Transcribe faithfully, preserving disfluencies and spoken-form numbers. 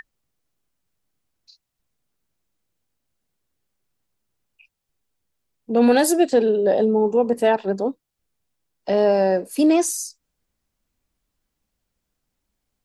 بمناسبة ال- الموضوع بتاع الرضا، آه في ناس